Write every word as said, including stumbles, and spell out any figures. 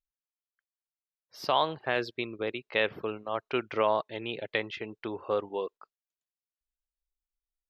Song has been very careful not to draw any attention to her work.